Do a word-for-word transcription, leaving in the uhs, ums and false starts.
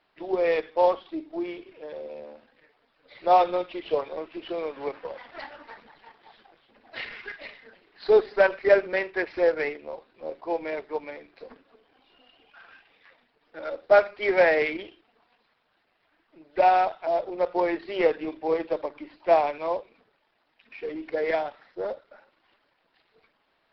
due posti qui, eh, no, non ci sono, non ci sono due posti. Sostanzialmente sereno eh, come argomento. Eh, partirei da uh, una poesia di un poeta pakistano, Shaikh Ayaz,